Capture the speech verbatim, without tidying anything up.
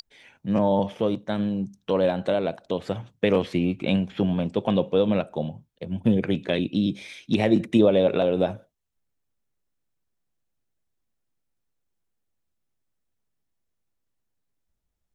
No soy tan tolerante a la lactosa, pero sí en su momento cuando puedo me la como. Es muy rica y, y, y es adictiva, la, la verdad.